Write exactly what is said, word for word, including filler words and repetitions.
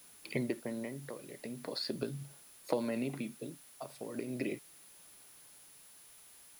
Independent toileting possible for many people affording greater